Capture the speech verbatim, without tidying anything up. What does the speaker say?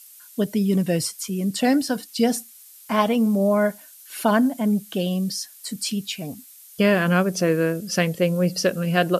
with the university in terms of just adding more fun and games to teaching. Yeah, and I would say the same thing. We've certainly had